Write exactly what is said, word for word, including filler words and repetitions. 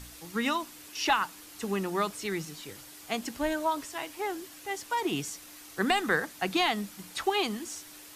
A real shot to win the World Series this year and to play alongside him, best buddies. Remember, again, the Twins